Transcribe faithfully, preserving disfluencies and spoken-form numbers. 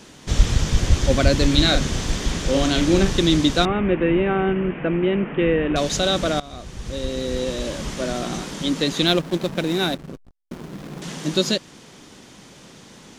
O para terminar, con algunas que me invitaban me pedían también que la usara para, eh, para intencionar los puntos cardinales. Entonces,